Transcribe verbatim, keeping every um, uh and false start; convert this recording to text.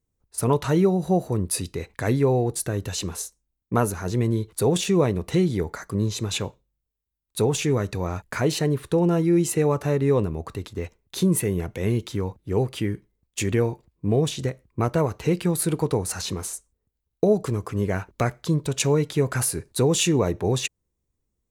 その対応方法について概要をお伝えいたします。まずはじめに贈収賄の定義を確認しましょう。贈収賄とは会社に不当な優位性を与えるような目的で金銭や便益を要求、受領、申し出、または提供することを指します。多くの国が罰金と懲役を科す贈収賄防止